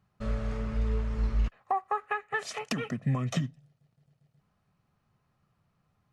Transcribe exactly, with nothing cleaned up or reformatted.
Stupid monkey.